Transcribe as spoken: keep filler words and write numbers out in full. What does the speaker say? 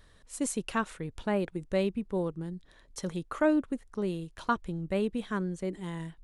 Sissy Caffrey played with baby Boardman till he crowed with glee, clapping baby hands in air.